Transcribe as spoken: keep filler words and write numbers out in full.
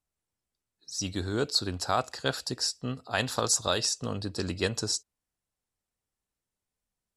Sie gehört zu den tatkräftigsten, einfallsreichsten und intelligentesten